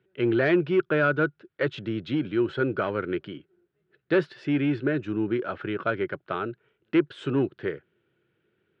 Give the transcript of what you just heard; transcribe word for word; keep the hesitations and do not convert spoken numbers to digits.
England کی قیادت H D G Leveson Gower نے کی۔ ٹیسٹ سیریز میں جنوبی افریقہ کے کپتان ٹپ سنوک تھے۔